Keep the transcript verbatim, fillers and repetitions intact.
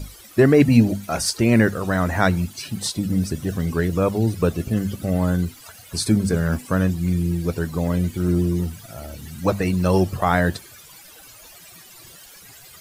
there may be a standard around how you teach students at different grade levels, but depends upon the students that are in front of you, what they're going through, uh, what they know prior to.